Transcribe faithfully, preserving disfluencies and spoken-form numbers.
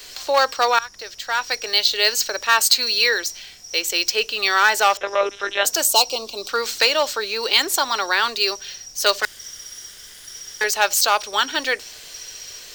for proactive traffic initiatives for the past two years. They say taking your eyes off the road for just a second can prove fatal for you and someone around you. So far, have stopped one hundred